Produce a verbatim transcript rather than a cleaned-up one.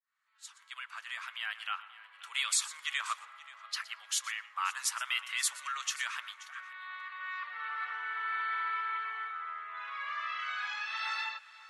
섬김을 받으려 함이 아니라 도리어 섬기려 하고 자기 목숨을 많은 사람의 대속물로 주려 함이니라.